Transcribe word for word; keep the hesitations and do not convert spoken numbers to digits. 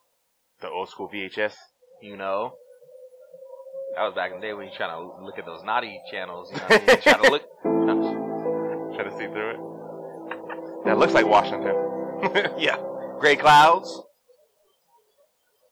The old school V H S, you know. That was back in the day when you're trying to look at those naughty channels. You know what I mean? Trying to look. Try to see through it. That looks like Washington. Yeah. Gray clouds.